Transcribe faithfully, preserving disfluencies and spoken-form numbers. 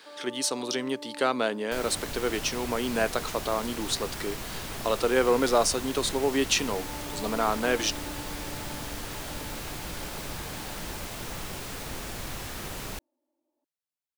Lidí samozřejmě týká méně, respektive většinou mají ne tak fatální důsledky, ale tady je velmi zásadní to slovo většinou, to znamená ne vždy.